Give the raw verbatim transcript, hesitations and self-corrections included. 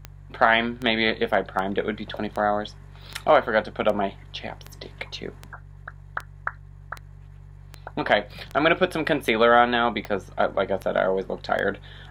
prime. Maybe if I primed it would be twenty-four hours. Oh, I forgot to put on my chapstick too. Okay, I'm going to put some concealer on now because, I, like I said, I always look tired.